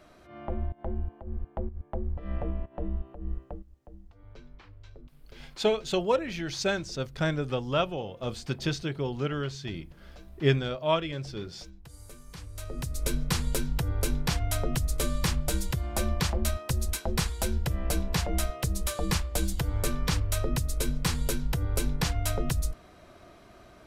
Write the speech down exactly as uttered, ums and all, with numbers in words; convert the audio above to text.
So, so what is your sense of kind of the level of statistical literacy in the audiences?